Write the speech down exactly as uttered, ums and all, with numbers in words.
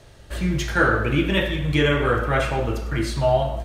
huge curve, but even if you can get over a threshold that's pretty small,